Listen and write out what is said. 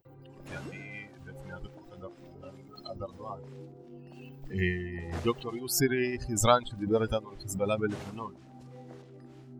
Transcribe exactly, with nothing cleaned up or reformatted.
يعني في هذا הדרדואן. דוקטור יוסרי חזרן שדיבר איתנו על חיזבאללה בלבנון.